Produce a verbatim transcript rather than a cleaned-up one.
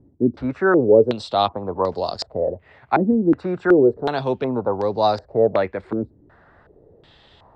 the teacher wasn't stopping the Roblox kid. I think the teacher was kind of hoping that the Roblox kid, like the first